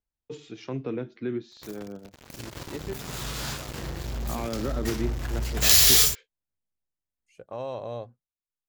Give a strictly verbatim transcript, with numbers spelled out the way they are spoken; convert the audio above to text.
بص، الشنطة اللي هي بتتلبس آه، اللي بتتقفل على الرقبة دي، ناحية على الكتف. ش... اه اه